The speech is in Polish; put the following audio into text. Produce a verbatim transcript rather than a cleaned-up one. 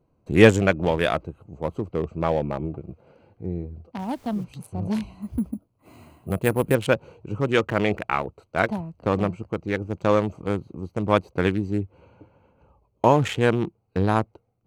jeży na głowie, a tych włosów to już mało mam. A, tam przesadzaj. No to ja po pierwsze, jeżeli chodzi o coming out, tak? tak to tak. Na przykład jak zacząłem występować w telewizji osiem lat